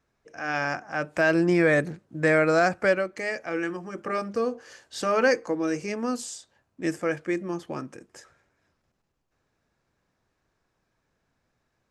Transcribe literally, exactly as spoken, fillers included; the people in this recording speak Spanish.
a, a tal nivel. De verdad espero que hablemos muy pronto sobre, como dijimos, Need for Speed Most Wanted.